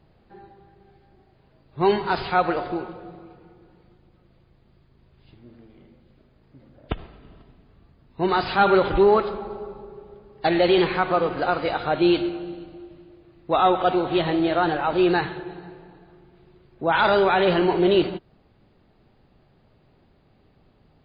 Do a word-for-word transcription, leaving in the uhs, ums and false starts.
هم أصحاب الأخدود. هم أصحاب الأخدود الذين حفروا في الأرض أخاديد وأوقدوا فيها النيران العظيمة وعرضوا عليها المؤمنين